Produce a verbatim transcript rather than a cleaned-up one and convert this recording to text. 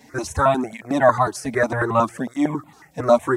for this time that you knit our hearts together in love for you and love for